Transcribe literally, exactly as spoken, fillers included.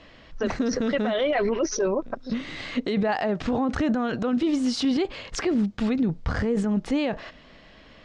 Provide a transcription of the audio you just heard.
se préparer à vous recevoir. Et bah, pour entrer dans, dans le vif du sujet, est-ce que vous pouvez nous présenter